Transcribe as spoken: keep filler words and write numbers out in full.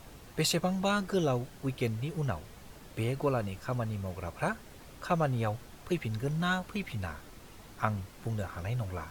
बेसेबांबा गोलाव उइकेन्डनि उनाव बे गलानि खामानि मावग्राफ्रा खामानियाव फैफिनगोन ना फैफिना आं बुंनो हानाय नंला।